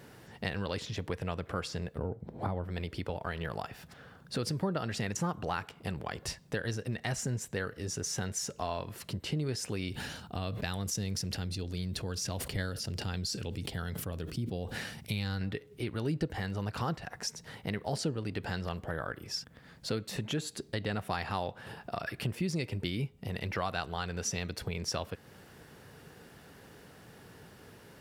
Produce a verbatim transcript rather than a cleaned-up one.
and relationship with another person or however many people are in your life. So it's important to understand it's not black and white. There is an essence, there is a sense of continuously uh, balancing. Sometimes you'll lean towards self-care. Sometimes it'll be caring for other people. And it really depends on the context. And it also really depends on priorities. So to just identify how uh, confusing it can be and, and draw that line in the sand between self